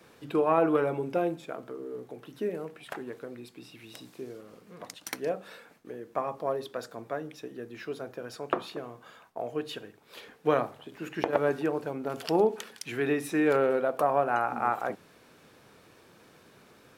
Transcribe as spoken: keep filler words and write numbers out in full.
littoral ou à la montagne, c'est un peu compliqué, hein, puisqu'il y a quand même des spécificités euh, particulières. Mais par rapport à l'espace campagne, il y a des choses intéressantes aussi à, à en retirer. Voilà, c'est tout ce que j'avais à dire en termes d'intro. Je vais laisser euh, la parole à... à, à...